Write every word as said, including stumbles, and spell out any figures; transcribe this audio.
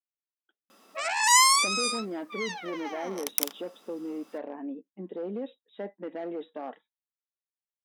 També guanyà tretze medalles als Jocs del Mediterrani, entre elles set medalles d'or.